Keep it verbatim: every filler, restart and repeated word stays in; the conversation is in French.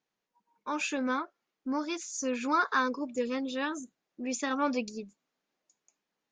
En chemin, Maurice se joint à un groupe de rangers lui servant de guide.